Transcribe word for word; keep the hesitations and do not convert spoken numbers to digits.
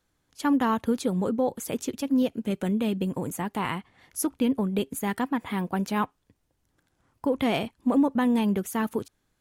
Trong đó, Thứ trưởng mỗi bộ sẽ chịu trách nhiệm về vấn đề bình ổn giá cả, xúc tiến ổn định giá các mặt hàng quan trọng. Cụ thể, mỗi một ban ngành được giao phụ